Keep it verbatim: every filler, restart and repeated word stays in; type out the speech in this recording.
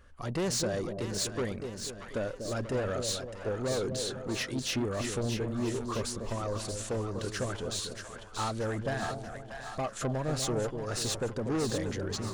I dare say, in the spring, the laderas, or roads, which each year are formed anew across the piles of fallen detritus, are very bad. But from what I saw, I suspect the real danger is not